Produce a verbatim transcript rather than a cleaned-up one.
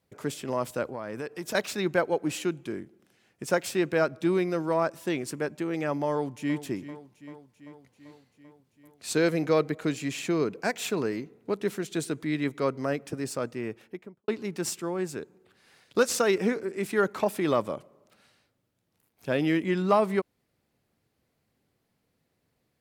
the Christian life that way. That it's actually about what we should do. It's actually about doing the right thing. It's about doing our moral duty. Serving God because you should. Actually, what difference does the beauty of God make to this idea? It completely destroys it. Let's say if you're a coffee lover, okay, and you, you love your